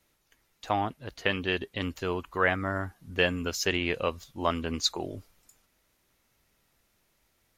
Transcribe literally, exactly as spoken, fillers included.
Taunt attended Enfield Grammar, then the City of London School.